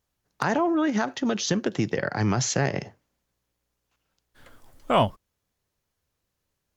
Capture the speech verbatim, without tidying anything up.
I don't really have too much sympathy there, I must say. Well,